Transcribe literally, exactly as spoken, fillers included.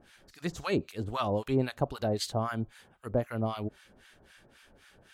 this week as well. It'll be in a couple of days' time. Rebecca and I will